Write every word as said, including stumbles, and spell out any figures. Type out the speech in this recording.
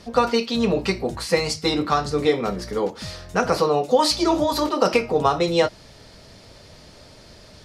効果的にも結構苦戦している感じのゲームなんですけど、なんかその公式の放送とか結構まめにやって